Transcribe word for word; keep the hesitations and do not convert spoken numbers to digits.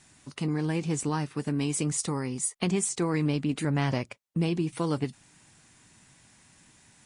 can relate his life with amazing stories, and his story may be dramatic, may be full of it.